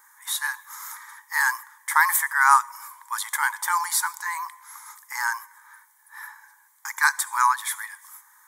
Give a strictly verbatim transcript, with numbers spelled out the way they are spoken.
he said, and trying to figure out, was he trying to tell me something? And I got to, well, I'll just read it.